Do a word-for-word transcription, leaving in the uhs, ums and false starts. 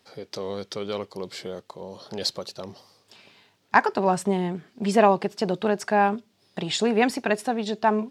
Je to, je to ďaleko lepšie ako nespať tam. Ako to vlastne vyzeralo, keď ste do Turecka prišli? Viem si predstaviť, že tam